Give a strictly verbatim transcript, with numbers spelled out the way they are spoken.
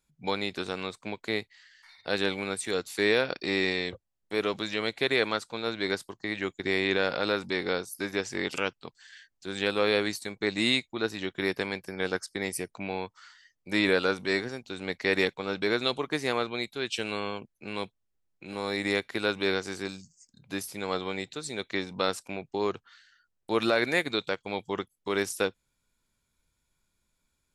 bonito, o sea, no es como que haya alguna ciudad fea, eh, pero pues yo me quería más con Las Vegas porque yo quería ir a, a Las Vegas desde hace rato. Entonces ya lo había visto en películas y yo quería también tener la experiencia como de ir a Las Vegas, entonces me quedaría con Las Vegas, no porque sea más bonito, de hecho no, no, no diría que Las Vegas es el destino más bonito, sino que es más como por, por la anécdota, como por, por esta